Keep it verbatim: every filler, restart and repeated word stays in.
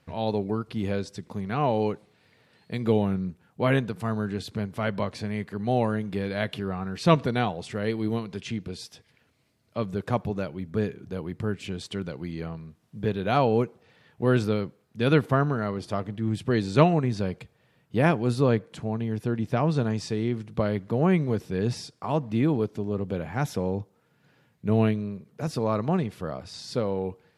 all the work he has to clean out and going, why didn't the farmer just spend five bucks an acre more and get Acuron or something else, right? We went with the cheapest of the couple that we bid, that we purchased or that we um, bid it out. Whereas the, the other farmer I was talking to who sprays his own, he's like, yeah, it was like twenty or thirty thousand I saved by going with this. I'll deal with a little bit of hassle knowing that's a lot of money for us. So